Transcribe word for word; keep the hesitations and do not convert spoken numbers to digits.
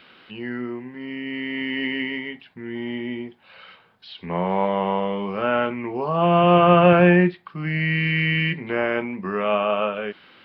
You meet me, small and white, clean and bright.